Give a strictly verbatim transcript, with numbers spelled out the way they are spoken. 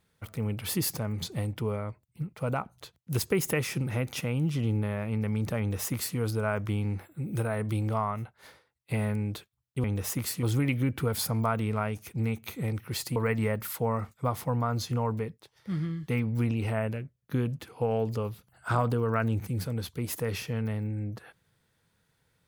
working with their systems and to uh, to adapt. The space station had changed in uh, in the meantime, in the six years that I've been that I've been gone, and in the six years, it was really good to have somebody like Nick and Christine already had for about four months in orbit. Mm-hmm. They really had a good hold of how they were running things on the space station, and